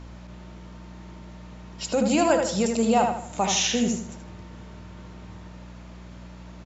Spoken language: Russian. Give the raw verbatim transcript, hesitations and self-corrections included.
Что делать, если я фашист?